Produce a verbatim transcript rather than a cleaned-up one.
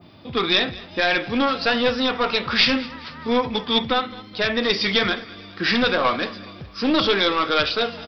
Otur diye. Yani bunu sen yazın yaparken kışın bu mutluluktan kendini esirgeme. Kışın da devam et. Şunu da söylüyorum arkadaşlar.